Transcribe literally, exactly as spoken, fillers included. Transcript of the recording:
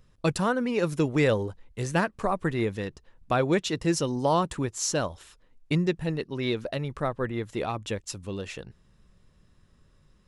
Autonomy of the will is that property of it by which it is a law to itself, independently of any property of the objects of volition.